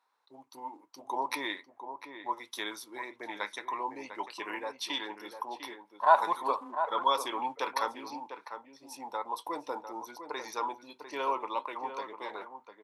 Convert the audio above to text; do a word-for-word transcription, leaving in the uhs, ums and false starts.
Tú, tú, tú como que, tú como que, como que quieres eh, venir aquí a Colombia y yo quiero ir a Chile, entonces como que ah, justo, vamos a hacer un intercambio sin, intercambio sin, sin darnos cuenta, entonces precisamente yo te quiero devolver la pregunta, qué pena.